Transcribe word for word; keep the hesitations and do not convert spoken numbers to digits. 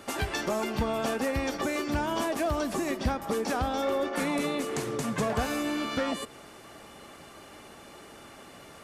हमारे बिना रोज घबराओगे।